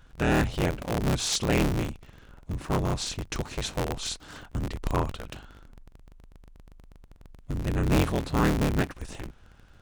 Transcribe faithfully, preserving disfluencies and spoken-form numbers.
There he had almost slain me, and for thus he took his horse and departed. And in an evil time we met with him,